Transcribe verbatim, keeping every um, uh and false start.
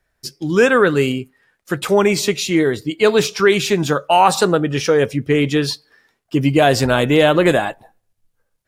Literally for twenty-six years. The illustrations are awesome. Let me just show you a few pages, give you guys an idea. Look at that.